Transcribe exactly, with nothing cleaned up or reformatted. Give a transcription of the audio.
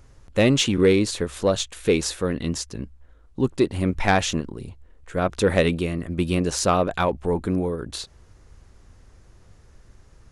Then she raised her flushed face for an instant, looked at him passionately, dropped her head again, and began to sob out broken words.